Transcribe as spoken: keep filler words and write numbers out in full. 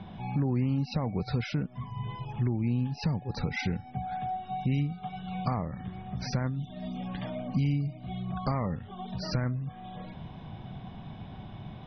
录音效果测试，录音效果测试，一、二、三，一、二、三。